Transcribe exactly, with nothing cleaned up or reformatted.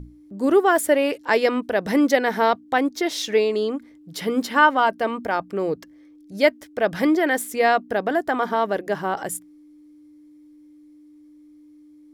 गुरुवासरे अयं प्रभञ्जनः पञ्च श्रेणीं झञ्झावातं प्राप्नोत्, यत् प्रभञ्जनस्य प्रबलतमः वर्गः अस्ति।